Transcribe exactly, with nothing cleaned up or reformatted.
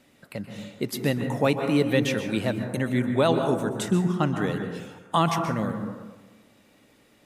And it's been quite the adventure. We have interviewed well over two hundred entrepreneurs,